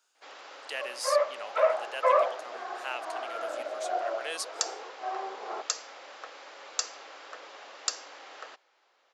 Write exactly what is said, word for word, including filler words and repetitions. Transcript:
debt is, you know, the, the debt that people come, have coming out of university or whatever it is.